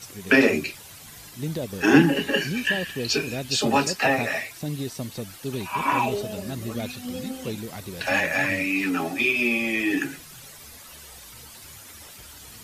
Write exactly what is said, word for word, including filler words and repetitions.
big. New south Wales राज्य सभा संघीय संसद दुवैको पहिलो सदनमा निर्वाचित हुने पहिलो आदिवासी